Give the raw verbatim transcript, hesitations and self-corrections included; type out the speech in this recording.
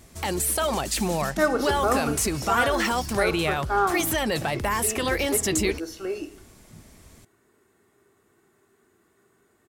and so much more. Welcome to Vital Health Radio, presented by Vascular Institute.